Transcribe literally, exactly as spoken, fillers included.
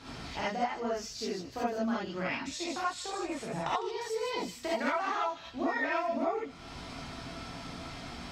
And that was to for the money grant. She's not suing you for that. Oh, yes, it is. That, no, how? Where? No, where?